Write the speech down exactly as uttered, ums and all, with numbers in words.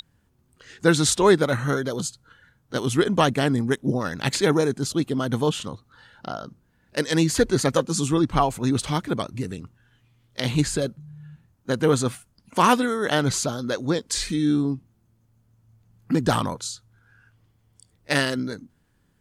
There's a story that I heard that was that was written by a guy named Rick Warren. Actually, I read it this week in my devotional. Uh, and, and he said this. I thought this was really powerful. He was talking about giving. And he said that there was a father and a son that went to McDonald's. And